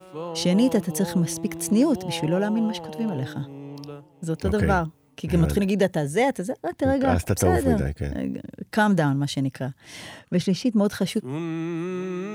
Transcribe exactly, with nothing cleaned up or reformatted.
שנית, אתה צריך מספיק צניעות בשביל לא להאמין מה שכותבים עליך. זה אותו דבר. כי גם מתחיל להגיד, אתה זה, אתה זה, אתה רגע, בסדר. calm down, מה שנקרא. ושלישית, מאוד חשוב.